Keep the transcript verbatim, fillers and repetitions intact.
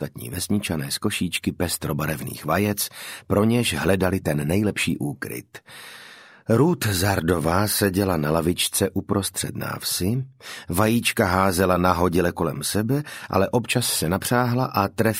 ostatní vesničané z košíčky pestrobarevných vajec, pro něž hledali ten nejlepší úkryt. Ruth Zardová seděla na lavičce uprostřed návsi, vajíčka házela nahodile kolem sebe, ale občas se napřáhla a trefila